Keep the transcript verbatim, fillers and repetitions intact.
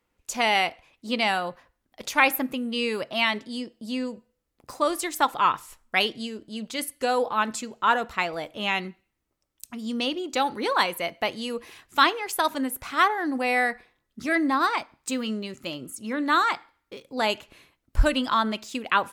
to, you know, try something new, and you you close yourself off, right? You you just go onto autopilot, and you maybe don't realize it, but you find yourself in this pattern where you're not doing new things. You're not like putting on the cute outfit